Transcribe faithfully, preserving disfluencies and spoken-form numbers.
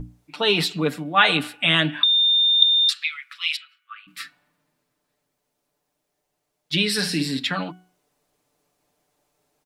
replaced with life and be replaced with light. Jesus is eternal.